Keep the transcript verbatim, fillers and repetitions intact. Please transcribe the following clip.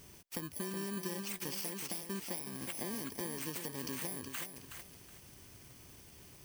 From premium gifts to first step and fans, and irresistible desserts.